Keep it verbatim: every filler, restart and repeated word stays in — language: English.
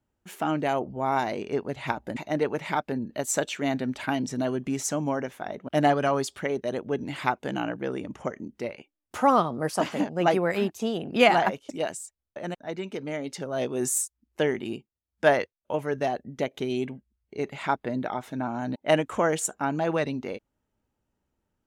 found out why it would happen. And it would happen at such random times, and I would be so mortified. And I would always pray that it wouldn't happen on a really important day. Prom or something, like, like you were eighteen. Yeah. Like, yes. And I didn't get married till I was thirty. But over that decade, it happened off and on. And of course, on my wedding day,